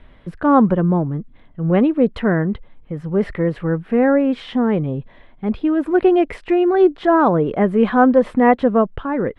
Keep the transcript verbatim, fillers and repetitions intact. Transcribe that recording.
He was gone but a moment, and when he returned, his whiskers were very shiny, and he was looking extremely jolly as he hummed a snatch of a pirate